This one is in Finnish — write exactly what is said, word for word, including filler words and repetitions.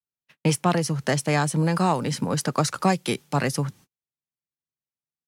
niistä parisuhteista jää semmoinen kaunis muisto, koska kaikki parisuhteet